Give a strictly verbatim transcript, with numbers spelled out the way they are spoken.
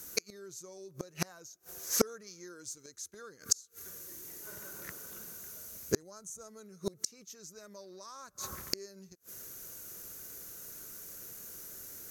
eight years old but has thirty years of experience. They want someone who teaches them a lot in